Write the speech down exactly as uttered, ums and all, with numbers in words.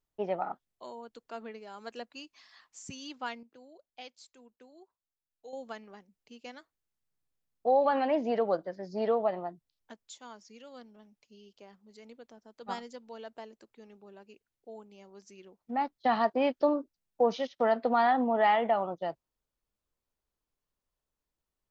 ये जवाब। ओ तुक्का भिड़ गया, मतलब कि सी one two H two two O one one, ठीक है ना? ओ वन वन जीरो बोलते हैं उसे, जीरो वन वन। अच्छा जीरो वन वन, ठीक है, मुझे नहीं पता था, तो हाँ, मैंने जब बोला पहले तो क्यों नहीं बोला कि ओ नहीं है वो जीरो। मैं चाहती थी तुम कोशिश करो, तुम्हारा मोरल डाउन हो जाता।